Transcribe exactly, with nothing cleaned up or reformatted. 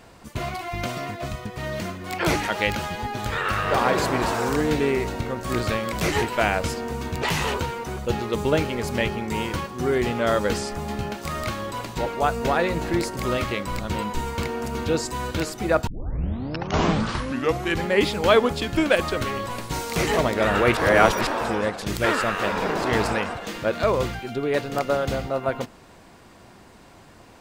Okay. The high speed is really confusing, really fast. The, the, the blinking is making me really nervous. Why, why increase the blinking? I mean, just just speed up. Speed up the animation. Why would you do that to me? Oh my god, I'm way too hard to actually play something seriously. But oh, do we get another another?